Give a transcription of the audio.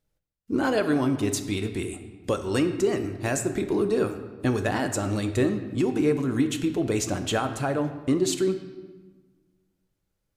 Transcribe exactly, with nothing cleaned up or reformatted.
Not everyone gets B two B, but LinkedIn has the people who do. And with ads on LinkedIn, you'll be able to reach people based on job title, industry,